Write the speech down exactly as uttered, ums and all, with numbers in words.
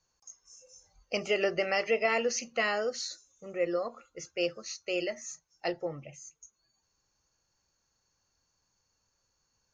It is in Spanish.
Entre los demás regalos citados, un reloj, espejos, telas, alfombras.